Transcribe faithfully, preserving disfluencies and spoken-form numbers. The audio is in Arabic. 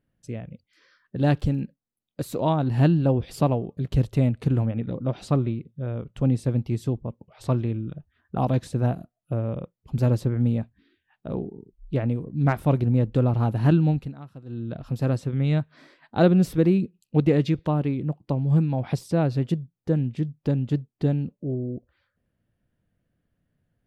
يعني. لكن السؤال هل لو حصلوا الكرتين كلهم يعني لو لو حصل لي عشرين سبعين سوبر وحصل لي الار اكس ذا خمسة آلاف وسبعمية أو يعني مع فرق المية دولار هذا، هل ممكن اخذ ال خمسة آلاف وسبعمية؟ انا بالنسبه لي ودي اجيب طاري نقطه مهمه وحساسه جدا جدا جدا و